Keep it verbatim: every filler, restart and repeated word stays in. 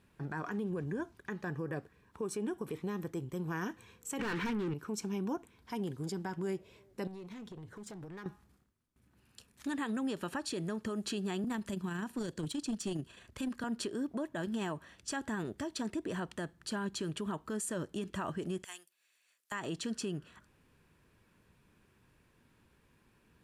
đảm bảo an ninh nguồn nước, an toàn hồ đập, hồ chứa nước của Việt Nam và tỉnh Thanh Hóa giai đoạn hai nghìn không trăm hai mươi mốt đến hai nghìn không trăm ba mươi, tầm nhìn hai nghìn không trăm bốn mươi lăm. Ngân hàng Nông nghiệp và Phát triển Nông thôn chi nhánh Nam Thanh Hóa vừa tổ chức chương trình Thêm con chữ bớt đói nghèo, trao tặng các trang thiết bị học tập cho trường trung học cơ sở Yên Thọ, huyện Như Thanh. Tại chương trình,